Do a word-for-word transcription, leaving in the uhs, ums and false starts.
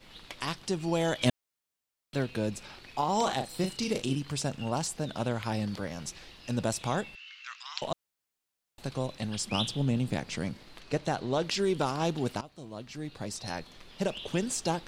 activewear, and other goods, all at fifty to eighty percent less than other high-end brands. And the best part? They're all ethical and responsible manufacturing. Get that luxury vibe without the luxury price tag. Hit up quince dot